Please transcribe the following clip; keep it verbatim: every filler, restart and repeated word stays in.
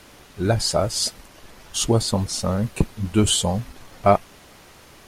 Lassas, soixante-cinq, deux cents à